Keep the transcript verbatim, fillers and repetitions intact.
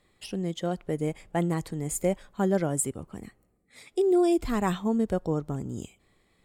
رو نجات بده و نتونسته حالا راضی بکنن. این نوع ترحم به قربانیه.